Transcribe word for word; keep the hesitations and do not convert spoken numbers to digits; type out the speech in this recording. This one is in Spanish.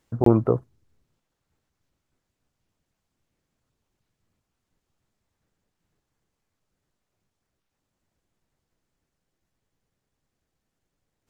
Punto.